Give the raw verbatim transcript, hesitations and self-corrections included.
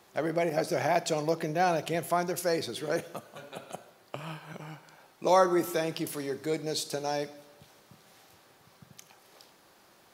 Everybody has their hats on looking down. I can't find their faces, right? Lord, we thank you for your goodness tonight.